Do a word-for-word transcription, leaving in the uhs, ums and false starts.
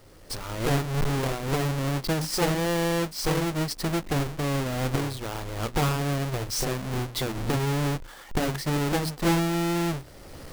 I am who I am, I just said, say this to the people of Israel. God and sent me to you, Exodus three.